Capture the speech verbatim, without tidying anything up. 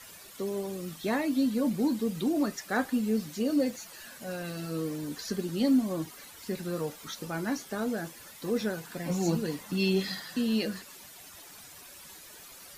то я ее буду думать, как ее сделать э, современную сервировку, чтобы она стала тоже красивой. Вот. И... и